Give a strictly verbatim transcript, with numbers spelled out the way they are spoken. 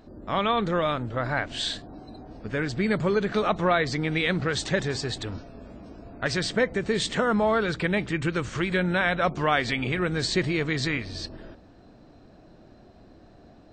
On Onderon, perhaps. But there has been a political uprising in the Empress Teta system. I suspect that this turmoil is connected to the Frida Nad uprising here in the city of Iziz.